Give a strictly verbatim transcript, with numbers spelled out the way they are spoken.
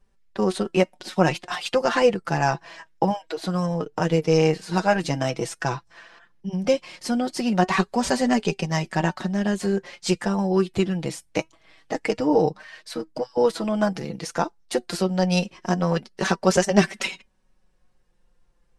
と、そ、やっぱ、ほら、ひ人が入るから、温度、その、あれで下がるじゃないですか。うんで、その次にまた発酵させなきゃいけないから、必ず時間を置いてるんですって。だけど、そこを、その、なんて言うんですかちょっとそんなに、あの、発酵させなくて